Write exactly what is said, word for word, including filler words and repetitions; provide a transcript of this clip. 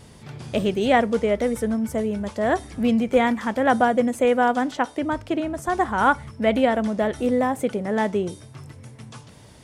එහිදී අර්බුදයට විසඳුම් සැවීමට වින්දිතයන් හට ලබා දෙන සේවාවන් ශක්තිමත් කිරීම සඳහා වැඩි අරමුදල් ඉල්ලා සිටින ලදී.